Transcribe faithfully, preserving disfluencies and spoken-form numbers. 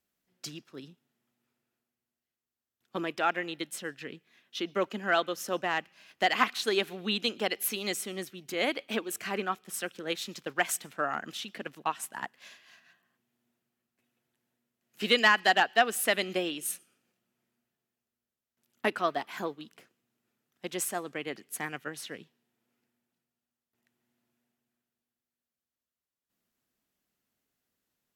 deeply. When my daughter needed surgery, she'd broken her elbow so bad that actually if we didn't get it seen as soon as we did, it was cutting off the circulation to the rest of her arm. She could have lost that. If you didn't add that up, that was seven days. I call that Hell Week. I just celebrated its anniversary.